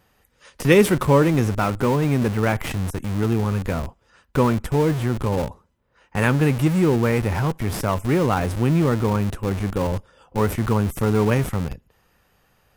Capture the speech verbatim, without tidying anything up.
Today's recording is about going in the directions that you really want to go, going towards your goal. And I'm going to give you a way to help yourself realize when you are going towards your goal or if you're going further away from it.